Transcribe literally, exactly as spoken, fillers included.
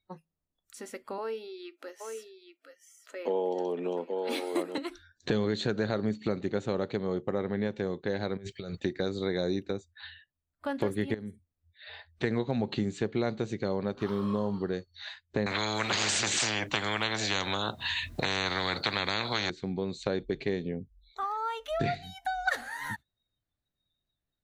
se secó y pues, y, pues fue... Oh, no, oh, no. Tengo que echar- dejar mis planticas ahora que me voy para Armenia, tengo que dejar mis planticas regaditas, ¿Cuántas porque que tienes? tengo como quince plantas y cada una tiene un nombre. Tengo una que se, sí, tengo una que se llama eh, Roberto Naranjo y es un bonsái pequeño. ¡Ay, qué bonito!